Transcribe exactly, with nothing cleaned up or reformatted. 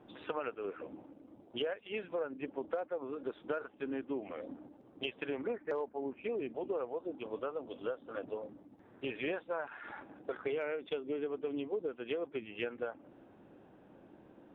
С самолета вышел. Я избран депутатом Государственной Думы. Не стремлюсь, я его получил и буду работать депутатом Государственной Думы. Известно, только я сейчас говорить об этом не буду, это дело президента.